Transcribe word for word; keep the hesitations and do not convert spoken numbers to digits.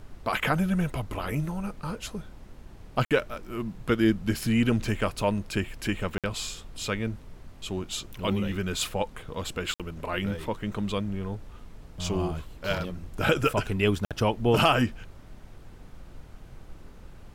but I can't remember Brian on it actually. I get, but the the three of them take a turn, take take a verse singing, so it's oh, uneven right. as fuck, especially when Brian right. fucking comes in, you know. So oh, um, the, the fucking nails in a chalkboard. Aye.